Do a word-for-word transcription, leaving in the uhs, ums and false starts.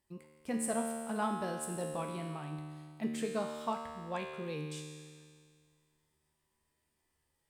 can set off alarm bells in their body and mind and trigger hot white rage.